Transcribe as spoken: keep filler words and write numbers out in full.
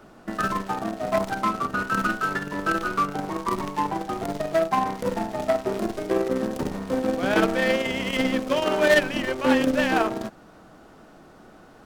Well, babe, go away and leave me by yourself.